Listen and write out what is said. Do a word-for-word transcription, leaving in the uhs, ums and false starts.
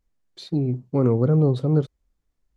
Sí, bueno, Brandon Sanderson.